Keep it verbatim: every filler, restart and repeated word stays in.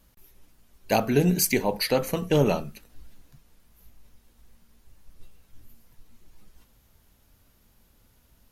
Dublin ist die Hauptstadt von Irland.